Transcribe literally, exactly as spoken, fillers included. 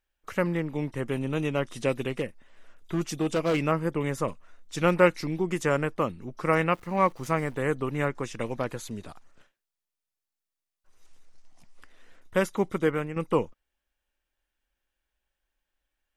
크렘린궁 대변인은 이날 기자들에게 두 지도자가 이날 회동에서 지난달 중국이 제안했던 우크라이나 평화 구상에 대해 논의할 것이라고 밝혔습니다. 페스코프 대변인은 또